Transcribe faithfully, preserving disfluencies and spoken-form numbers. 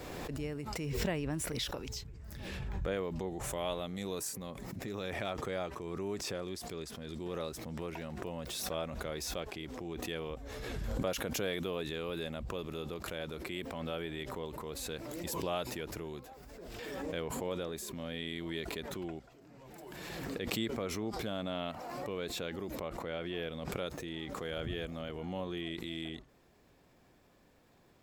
dijeliti fra Ivan Slišković? Pa evo, Bogu hvala, milosno, bilo je jako, jako vruće, ali uspjeli smo, izgurali smo Božjom pomoći, stvarno kao i svaki put. Evo, baš kad čovjek dođe ovdje na Podbrdo do kraja do Kipa, onda vidi koliko se isplatio trud. Evo, hodali smo i uvijek je tu ekipa Župljana, poveća grupa koja vjerno prati, koja vjerno evo moli i